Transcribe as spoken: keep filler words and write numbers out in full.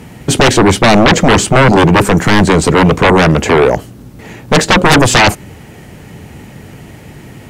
This makes it respond much more smoothly to different transients that are in the program material. Next up, we have a soft